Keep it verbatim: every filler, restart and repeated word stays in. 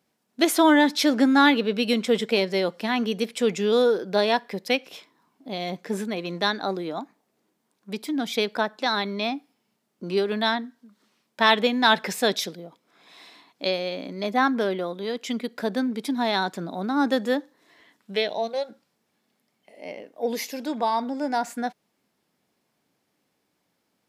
Ve sonra çılgınlar gibi bir gün çocuk evde yokken gidip çocuğu dayak kötek e, kızın evinden alıyor. Bütün o şefkatli anne görünen perdenin arkası açılıyor. E, neden böyle oluyor? Çünkü kadın bütün hayatını ona adadı ve onun e, oluşturduğu bağımlılığın aslında